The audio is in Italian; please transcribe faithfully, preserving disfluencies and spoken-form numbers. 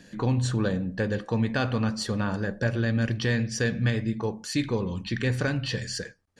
consulente del Comitato Nazionale per le Emergenze Medico-Psicologiche francese.